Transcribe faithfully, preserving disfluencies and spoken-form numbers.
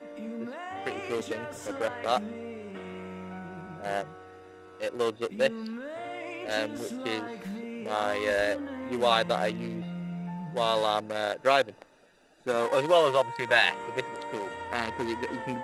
pretty cool thing to address that. Um, it loads up this, um, which is my uh, U I that I use while I'm uh, driving. So, as well as obviously there, so this is cool, because uh, you can